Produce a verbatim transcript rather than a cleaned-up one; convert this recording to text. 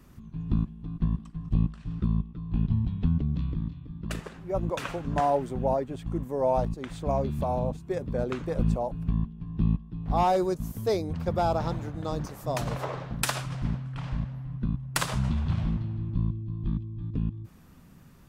You haven't got to put miles away, just good variety, slow, fast, bit of belly, bit of top. I would think about one hundred ninety-five.